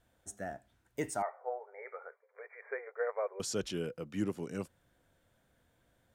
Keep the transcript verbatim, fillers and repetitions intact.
that it's our whole neighborhood. Did you say your grandfather was such a, a beautiful influence?